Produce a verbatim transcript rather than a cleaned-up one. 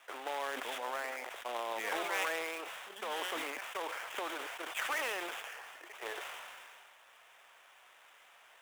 Lauren Boomerang. Um, yeah. Boomerang. So, so, you, so, so the, the trends.